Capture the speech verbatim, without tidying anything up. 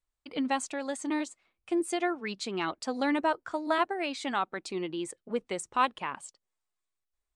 Investor listeners, consider reaching out to learn about collaboration opportunities with this podcast.